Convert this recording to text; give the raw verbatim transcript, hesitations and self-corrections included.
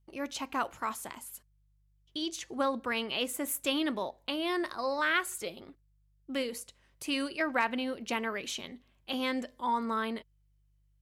your checkout process. Each will bring a sustainable and lasting boost to your revenue generation and online